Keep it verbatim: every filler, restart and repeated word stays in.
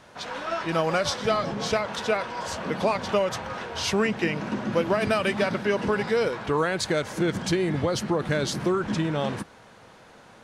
You know, when that shot, shot, shot, the clock starts shrinking, but right now they got to feel pretty good. Durant's got fifteen. Westbrook has thirteen on.